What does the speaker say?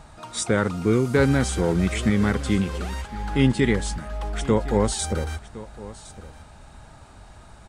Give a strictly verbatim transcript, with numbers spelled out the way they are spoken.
Старт был дан на солнечной Мартинике. Интересно, что остров